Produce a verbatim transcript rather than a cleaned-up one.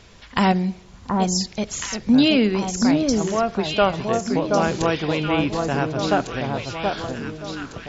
Um, um, it's it's it's new, it's great. And why have we started it? Why, why do we need to have a sapling?